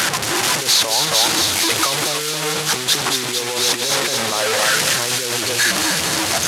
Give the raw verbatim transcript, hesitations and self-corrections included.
The songs accompanying the music video was directed by Nigel Williams.